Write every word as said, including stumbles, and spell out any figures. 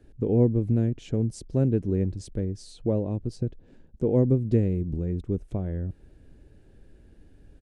The orb of night shone splendidly into space, while opposite, the orb of day blazed with fire.